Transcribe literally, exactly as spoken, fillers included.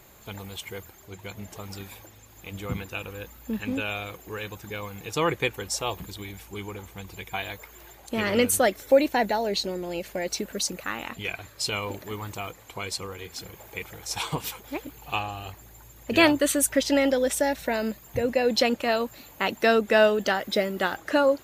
spend on this trip. We've gotten tons of enjoyment out of it, mm-hmm. and uh, we're able to go, and it's already paid for itself because we've we would have rented a kayak. Yeah, and it's like forty-five dollars normally for a two-person kayak. Yeah, so yeah. we went out twice already, so it paid for itself. Right. Uh, Again, yeah. this is Christian and Alyssa from GoGo Genco at go go dot gen dot co.